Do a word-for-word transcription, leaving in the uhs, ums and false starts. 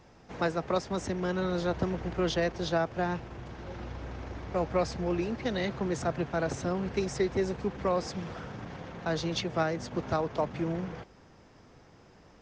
Mas na próxima semana nós já estamos com projeto já para para o próximo Olímpia, né? Começar a preparação e tenho certeza que o próximo a gente vai disputar o top um.